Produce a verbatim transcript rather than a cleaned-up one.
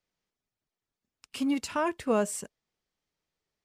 Can you talk to us